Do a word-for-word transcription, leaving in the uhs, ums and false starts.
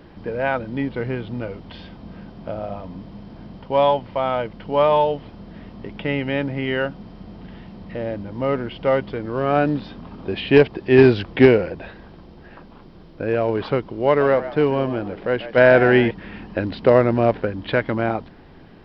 it out, and these are his notes. Um, twelve five twelve, it came in here, and the motor starts and runs. The shift is good. They always hook water up to them and a fresh battery and start them up and check them out.